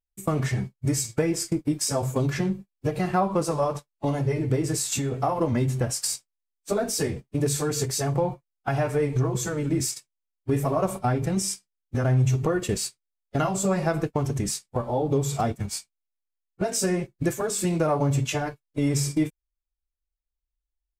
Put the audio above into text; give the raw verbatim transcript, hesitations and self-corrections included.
function, this basic Excel function that can help us a lot on a daily basis to automate tasks. So let's say in this first example, I have a grocery list with a lot of items that I need to purchase. And also I have the quantities for all those items. Let's say the first thing that I want to check is if